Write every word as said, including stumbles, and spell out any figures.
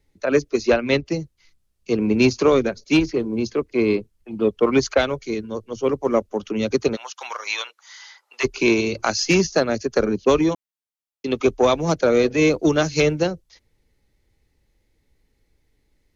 tal especialmente el ministro de las T I C, el ministro que, el doctor Lescano, que no, no solo por la oportunidad que tenemos como región de que asistan a este territorio, sino que podamos a través de una agenda